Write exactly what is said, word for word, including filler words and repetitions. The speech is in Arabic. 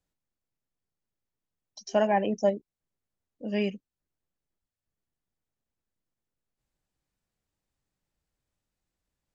تتفرج على ايه طيب غيره؟